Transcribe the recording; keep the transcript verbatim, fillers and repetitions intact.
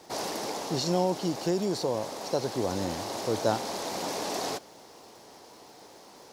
石の大きい渓流層をした時はね、こういった